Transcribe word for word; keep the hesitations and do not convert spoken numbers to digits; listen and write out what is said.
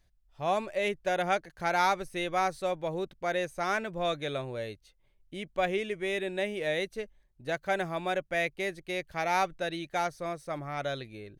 हम एहि तरहक खराब सेवासँ बहुत परेशान भऽ गेलहुँ अछि। ई पहिल बेर नहि अछि जखन हमर पैकेजकेँ खराब तरीकासँ सम्हारल गेल।